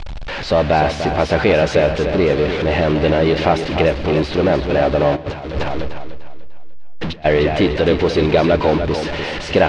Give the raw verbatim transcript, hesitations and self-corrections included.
sa Bass i passagerarsätet bredvid med händerna i ett fast grepp på instrumentbrädan. Jerry tittade på sin gamla kompis, skrattade.